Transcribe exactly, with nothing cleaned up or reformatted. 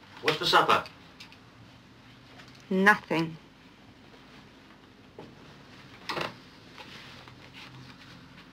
What's for supper? Nothing.